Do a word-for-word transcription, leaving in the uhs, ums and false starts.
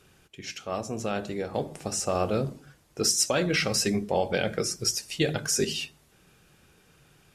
Die straßenseitige Hauptfassade des zweigeschossigen Bauwerkes ist vierachsig.